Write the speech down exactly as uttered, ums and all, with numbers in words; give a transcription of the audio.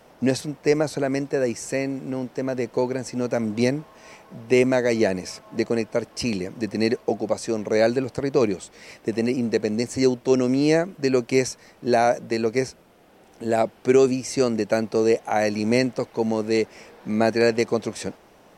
no es un tema solamente de Aysén, no es un tema de Cochrane, sino también de Magallanes, de conectar Chile, de tener ocupación real de los territorios, de tener independencia y autonomía de lo que es la, de lo que es la provisión de tanto de alimentos como de materiales de construcción.